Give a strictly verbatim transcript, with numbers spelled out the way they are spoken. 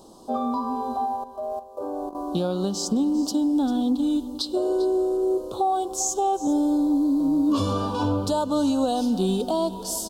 You're listening to ninety-two point seven W M D X